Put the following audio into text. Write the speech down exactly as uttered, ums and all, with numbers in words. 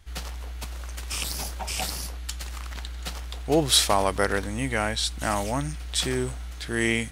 Wolves follow better than you guys. Now, one, two, three,